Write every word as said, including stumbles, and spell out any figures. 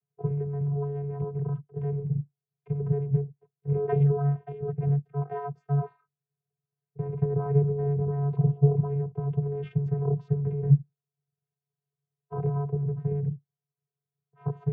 أيوة أيوة كانت رائعة بصراحة. يعني كان العجب إن الجماعة طبخوا المية بتاعتهم عشرين سنة أقسم بالله. هذا عطل بخيالي حرفيا.